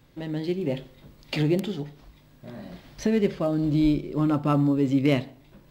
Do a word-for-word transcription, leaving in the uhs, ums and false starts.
Même manger l'hiver, qui revient toujours. Ouais. Vous savez, des fois on dit on n'a pas un mauvais hiver.